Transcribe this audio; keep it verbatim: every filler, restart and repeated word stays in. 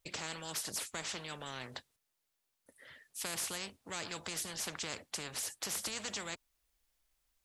you can whilst it's fresh in your mind. Firstly, write your business objectives to steer the direction